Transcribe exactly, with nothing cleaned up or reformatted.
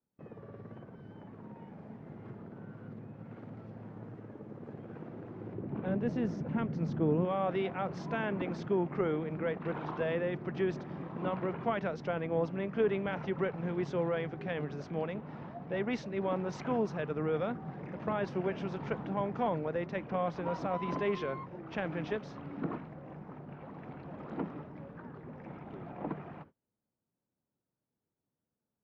And this is Hampton School, who are the outstanding school crew in Great Britain today. They've produced a number of quite outstanding oarsmen, including Matthew Britton, who we saw rowing for Cambridge this morning. They recently won the School's Head of the River, the prize for which was a trip to Hong Kong, where they take part in the Southeast Asia Championships.